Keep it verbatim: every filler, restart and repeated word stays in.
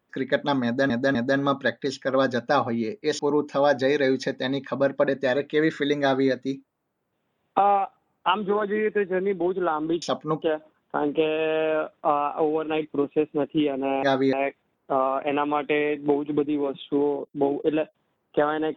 ક્રિકેટના મેદાન મેદાન મેદાનમાં પ્રેક્ટિસ કરવા જતા હોઈએ, એ પૂરું થવા જઈ રહ્યું છે તેની ખબર પડે ત્યારે કેવી ફિલિંગ આવી હતી? આમ જોવા જઈએ તો જર્ની બહુ જ લાંબી સપનું છે, કારણ કે ઓવરનાઇટ પ્રોસેસ નથી અને એના માટે બહુ જ બધી વસ્તુઓ બહુ એટલે કહેવાય ને